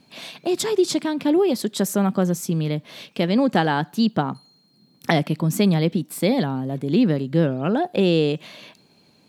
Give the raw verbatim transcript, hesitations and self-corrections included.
E Jai dice che anche a lui è successa una cosa simile, che è venuta la tipa eh, che consegna le pizze, la, la delivery girl, e